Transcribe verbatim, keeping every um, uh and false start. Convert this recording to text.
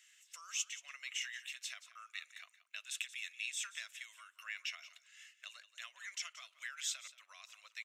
First, you want to make sure your kids have earned income. Now, this could be a niece or nephew or a grandchild. Now, now we're going to talk about where to set up the Roth and what they